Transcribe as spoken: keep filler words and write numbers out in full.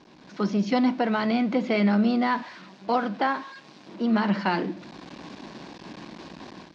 exposiciones permanentes se denomina Horta y Marjal.